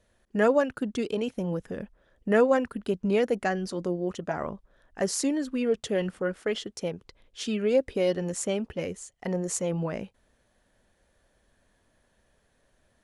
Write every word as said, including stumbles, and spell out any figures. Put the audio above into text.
No one could do anything with her. No one could get near the guns or the water barrel. As soon as we returned for a fresh attempt, she reappeared in the same place and in the same way.